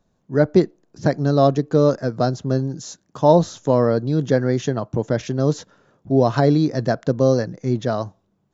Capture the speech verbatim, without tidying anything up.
Rapid technological advancements calls for a new generation of professionals who are highly adaptable and agile